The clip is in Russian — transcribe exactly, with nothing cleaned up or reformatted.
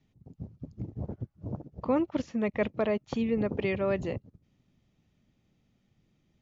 конкурсы на корпоративе на природе